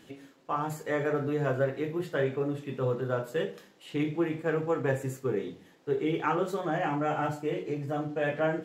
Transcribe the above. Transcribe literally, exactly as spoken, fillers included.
পাঁচ এগারো দুই হাজার একুশ তারিখে অনুষ্ঠিত হতে যাচ্ছে সেই পরীক্ষার উপর বেসিস করেই। তো এই আলোচনায় আমরা আজকে এক্সাম প্যাটার্ন